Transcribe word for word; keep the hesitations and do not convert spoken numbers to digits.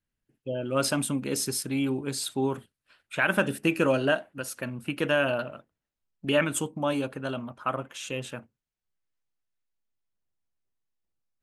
اللي هو سامسونج اس ثري واس فور. مش عارف هتفتكر ولا لا، بس كان في كده بيعمل صوت ميه كده لما تحرك الشاشة.